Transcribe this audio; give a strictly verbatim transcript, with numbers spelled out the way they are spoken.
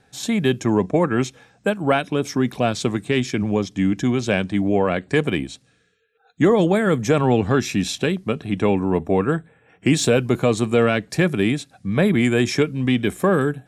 ceded to reporters that Ratliff's reclassification was due to his anti-war activities. "You're aware of General Hershey's statement," he told a reporter. "He said because of their activities, maybe they shouldn't be deferred."